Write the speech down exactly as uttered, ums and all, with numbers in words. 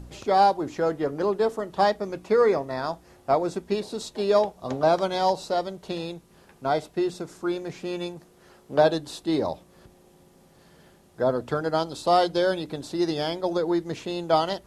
Next job, we've showed you a little different type of material now. That was a piece of steel, eleven L seventeen, nice piece of free machining leaded steel. Got to turn it on the side there, and you can see the angle that we've machined on it.